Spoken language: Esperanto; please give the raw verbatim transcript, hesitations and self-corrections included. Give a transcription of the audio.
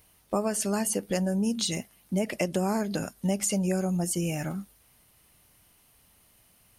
Povas lase plenumiĝi nek Eduardo, nek sinjoro Maziero.